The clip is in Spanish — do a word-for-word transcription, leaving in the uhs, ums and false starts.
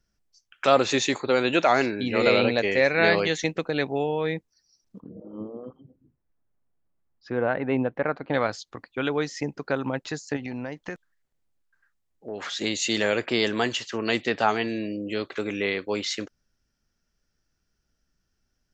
Claro, sí, sí, justamente yo también, Y yo la de verdad que le Inglaterra yo voy. siento que le voy... mm, sí, ¿verdad? ¿Y de Inglaterra tú a quién le vas? Porque yo le voy, siento que al Manchester United. Uf, sí, sí, la verdad que el Manchester United también yo creo que le voy siempre.